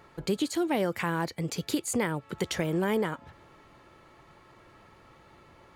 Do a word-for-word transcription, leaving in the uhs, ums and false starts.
digital railcard and tickets now with the Trainline app.